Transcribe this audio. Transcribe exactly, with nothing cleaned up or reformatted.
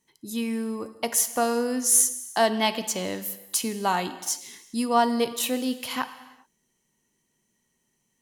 You expose a negative to light, you are literally cap-